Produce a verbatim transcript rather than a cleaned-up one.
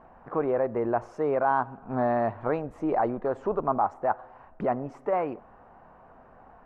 Corriere della Sera, eh, Renzi aiuti al Sud, ma basta piagnistei.